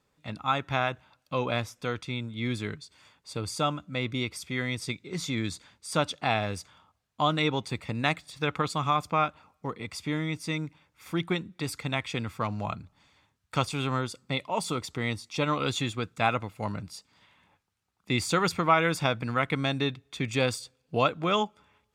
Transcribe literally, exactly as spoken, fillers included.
and iPad O S thirteen users, so some may be experiencing issues such as unable to connect to their personal hotspot or experiencing frequent disconnection from one. Customers may also experience general issues with data performance. These service providers have been recommended to just, what, Will?